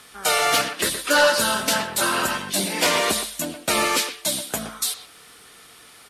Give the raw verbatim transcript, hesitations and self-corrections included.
It blows on my body.